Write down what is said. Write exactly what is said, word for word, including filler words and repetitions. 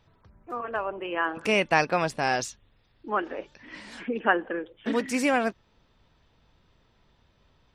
Hola, bon dia. Què tal, com estàs? Molt bé. I vosaltres? Moltíssimes gràcies.